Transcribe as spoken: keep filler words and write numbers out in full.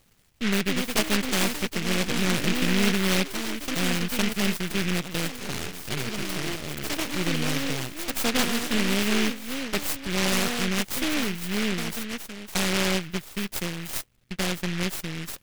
maybe the second class gets a little bit more intermediate, and sometimes there's even a third class, and we can say, oh, we didn't like that. So that we can really explore and actually use all of the features, bells and whistles